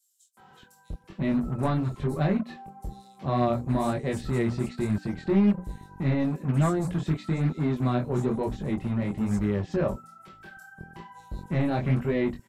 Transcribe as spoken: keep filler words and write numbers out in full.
and one to eight are my F C A sixteen sixteen, and nine to sixteen is my AudioBox eighteen eighteen V S L. And I can create